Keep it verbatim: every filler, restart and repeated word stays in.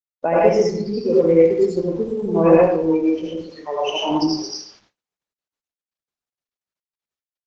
Beides ist wichtige Projekte zur Prüfung neuer geologischer Forschung.